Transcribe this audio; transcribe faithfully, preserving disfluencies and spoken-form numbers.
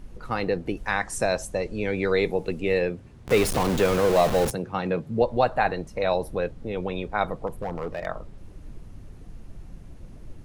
kind of the access that, you know, you're able to give based on donor levels and kind of what, what that entails with, you know, when you have a performer there.